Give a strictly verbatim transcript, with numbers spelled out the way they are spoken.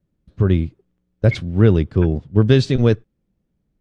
Pretty, that's really cool. We're visiting with